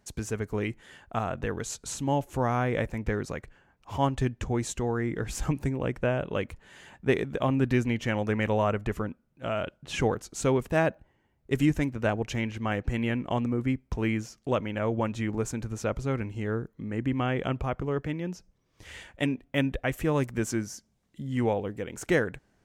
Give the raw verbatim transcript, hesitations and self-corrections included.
specifically. Uh, there was Small Fry. I think there was like Haunted Toy Story or something like that. Like they on the Disney Channel, they made a lot of different uh, shorts. So if that, if you think that that will change my opinion on the movie, please let me know once you listen to this episode and hear maybe my unpopular opinions. And and I feel like this is, you all are getting scared.